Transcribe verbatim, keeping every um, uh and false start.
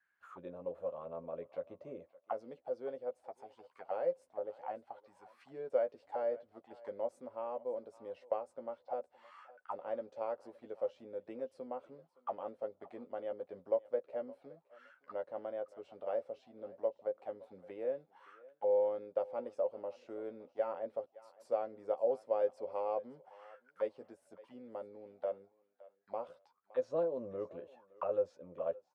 für den Hannoveraner Malik Diakité? Also mich persönlich hat es tatsächlich gereizt, weil ich einfach diese Vielseitigkeit wirklich genossen habe und es mir Spaß gemacht hat, an einem Tag so viele verschiedene Dinge zu machen. Am Anfang beginnt man ja mit den Blockwettkämpfen und da kann man ja zwischen drei verschiedenen Blockwettkämpfen wählen. Und da fand ich es auch immer schön, ja, einfach sozusagen diese Auswahl zu haben, welche Disziplin man nun dann macht. Es sei unmöglich, alles im gleichen